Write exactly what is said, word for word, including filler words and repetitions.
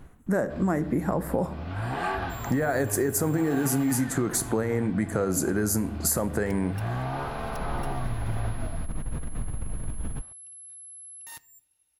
that might be helpful. Yeah, it's it's something that isn't easy to explain because it isn't something...